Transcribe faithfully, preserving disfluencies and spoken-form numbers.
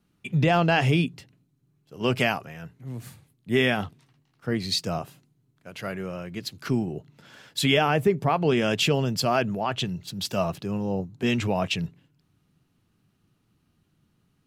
down that heat. So look out, man. Oof. Yeah, crazy stuff. Got to try to uh, get some cool. So, yeah, I think probably uh, chilling inside and watching some stuff, doing a little binge watching.